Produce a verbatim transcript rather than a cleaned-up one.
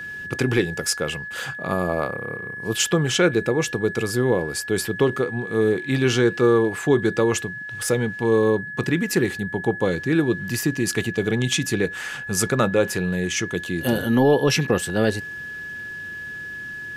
потребления, так скажем. А вот что мешает для того, чтобы это развивалось? То есть вот только или же это фобия того, что сами потребители их не покупают, или вот действительно есть какие-то ограничители законодательные, еще какие-то? Ну, очень просто. Давайте